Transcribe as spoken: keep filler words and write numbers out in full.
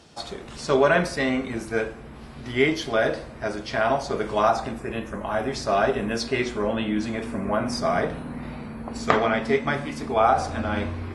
So what I'm saying is that the H-lead has a channel so the glass can fit in from either side. In this case, we're only using it from one side. So when I take my piece of glass and I